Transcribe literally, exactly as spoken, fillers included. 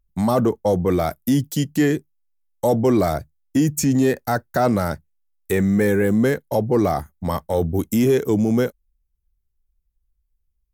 mmadụ ọbụla ikike ọbụla itinye aka na emereme ọbụla ma ọ bụ ihe omume